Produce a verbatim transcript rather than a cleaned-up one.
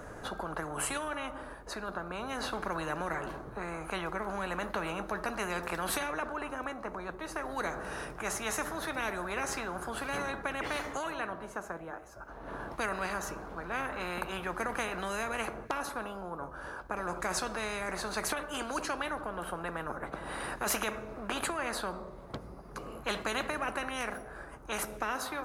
sus contribuciones, sino también en su probidad moral, eh, que yo creo que es un elemento bien importante y del que no se habla públicamente, pues yo estoy segura que si ese funcionario hubiera sido un funcionario del P N P, hoy la noticia sería esa, pero no es así, ¿verdad? Eh, y yo creo que no debe haber espacio ninguno para los casos de agresión sexual y mucho menos cuando son de menores. Así que, dicho eso, el P N P va a tener espacio